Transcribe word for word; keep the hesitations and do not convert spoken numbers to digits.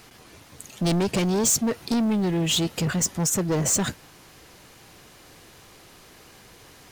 Les mécanismes immunologiques responsables de la sarcopenie